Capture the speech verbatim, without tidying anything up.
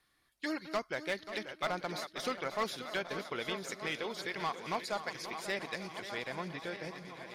Juhul kui kaupleja käib tehtud parandamist ja sul tuleb alustatud tööde lõpule viimiseks leida uus firma, on otse aega fikseerida ehitus- või remonditööde hetk.